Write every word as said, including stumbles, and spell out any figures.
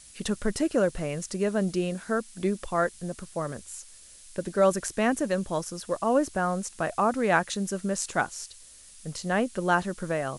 He took particular pains to give Undine her due part in the performance, but the girl's expansive impulses were always balanced by odd reactions of mistrust, and tonight the latter prevailed.